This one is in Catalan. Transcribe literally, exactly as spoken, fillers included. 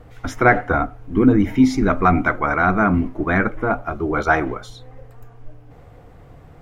Es tracta d'un edifici de planta quadrada amb coberta a dues aigües.